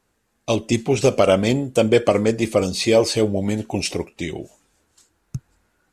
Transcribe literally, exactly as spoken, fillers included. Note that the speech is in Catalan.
El tipus de parament també permet diferenciar el seu moment constructiu.